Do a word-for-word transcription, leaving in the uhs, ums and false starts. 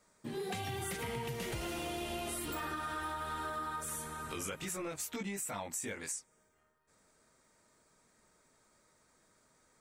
Записано в студии Sound Service.